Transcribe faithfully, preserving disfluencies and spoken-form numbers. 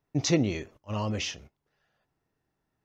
continue on our mission.